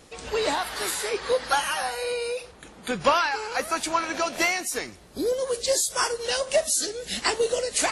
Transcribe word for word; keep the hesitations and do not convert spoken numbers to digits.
We have to say goodbye. Goodbye? I thought you wanted to go dancing. You know, we just spotted Mel Gibson, and we're going to try